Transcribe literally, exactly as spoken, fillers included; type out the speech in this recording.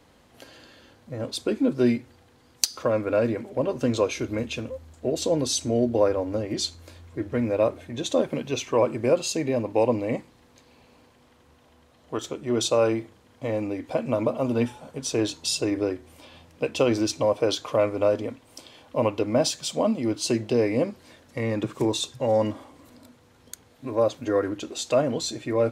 Now, speaking of the chrome vanadium, one of the things I should mention, also on the small blade on these, if we bring that up, if you just open it just right, you'll be able to see down the bottom there, where it's got U S A and the patent number, underneath it says C V. That tells you this knife has chrome vanadium. On a Damascus one, you would see D A M, and of course on the vast majority, which are the stainless, if you open